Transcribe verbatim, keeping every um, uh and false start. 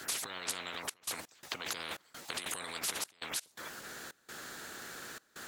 For Arizona, I don't trust them to make a, a deep run and win six games.